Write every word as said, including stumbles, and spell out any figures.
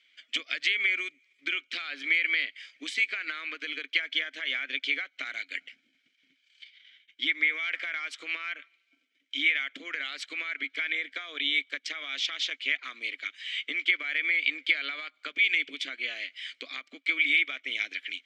जो अजय मेरू दुर्ग था अजमेर में, उसी का नाम बदलकर क्या किया था, याद रखिएगा, तारागढ़। ये मेवाड़ का राजकुमार, ये राठौड़ राजकुमार बीकानेर का, और ये कच्छावा शासक है आमेर का। इनके बारे में इनके अलावा कभी नहीं पूछा गया है, तो आपको केवल यही बातें याद रखनी।